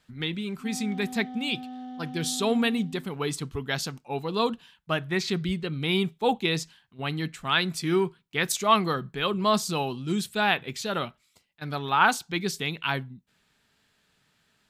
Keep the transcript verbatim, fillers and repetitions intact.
maybe increasing the technique. Like, there's so many different ways to progressive overload, but this should be the main focus when you're trying to get stronger, build muscle, lose fat, et cetera. And the last biggest thing I